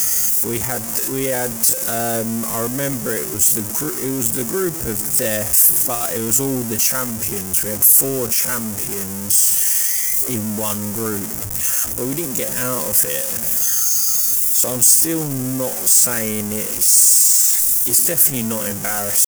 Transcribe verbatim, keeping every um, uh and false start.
we had we had um, I remember it was the gr- it was the group of death, but it was all the champions. We had four champions in one group, but we didn't get out of it. So I'm still not saying it's it's definitely not embarrassing.